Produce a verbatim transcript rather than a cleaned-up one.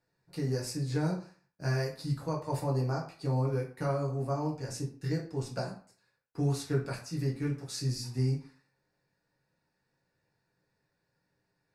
qu'il y a assez de gens euh, qui y croient profondément, puis qui ont le cœur au ventre, puis assez de tripes pour se battre, pour ce que le parti véhicule, pour ses idées.